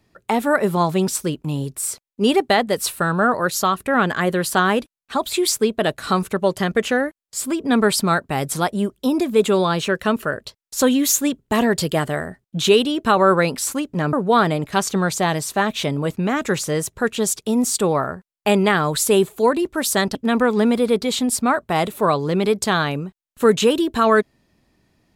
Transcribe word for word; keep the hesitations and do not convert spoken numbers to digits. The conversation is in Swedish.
Ever-evolving sleep needs. Need a bed that's firmer or softer on either side? Helps you sleep at a comfortable temperature? Sleep Number smart beds let you individualize your comfort, so you sleep better together. J D Power ranks Sleep Number one in customer satisfaction with mattresses purchased in-store. And now, save forty percent Number limited edition smart bed for a limited time. For J D Power